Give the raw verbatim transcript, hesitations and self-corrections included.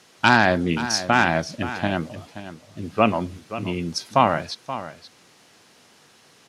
I means five in Tamil, and Vanam means forest.